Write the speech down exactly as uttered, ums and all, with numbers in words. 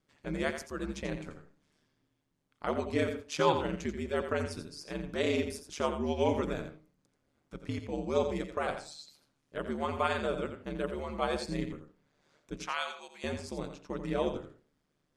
and the expert enchanter. I will give children to be their princes, and babes shall rule over them. The people will be oppressed, every one by another, and every one by his neighbor. The child will be insolent toward the elder,